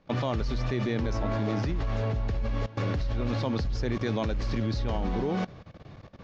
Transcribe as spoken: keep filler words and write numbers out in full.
Enfin, la société B M S en Tunisie. Nous sommes spécialisés dans la distribution en gros.